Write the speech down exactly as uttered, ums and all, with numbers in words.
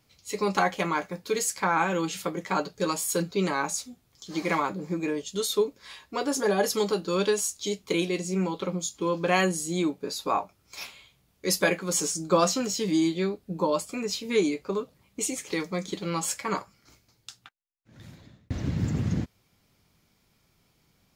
Sem contar que a marca Turiscar, hoje fabricado pela Santo Inácio, aqui de Gramado, no Rio Grande do Sul, uma das melhores montadoras de trailers e motorhomes do Brasil, pessoal. Eu espero que vocês gostem desse vídeo, gostem deste veículo e se inscrevam aqui no nosso canal.